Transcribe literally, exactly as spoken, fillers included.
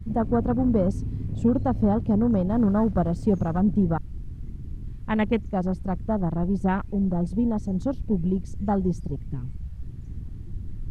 de quatre bombers surt a fer el que anomenen una operació preventiva. En aquest cas es tracta de revisar un dels vint ascensors públics del districte.